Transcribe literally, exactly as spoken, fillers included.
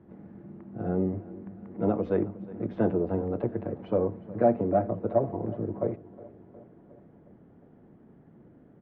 Um, and that was the extent of the thing on the ticker tape. So the guy came back off the telephone, was really quite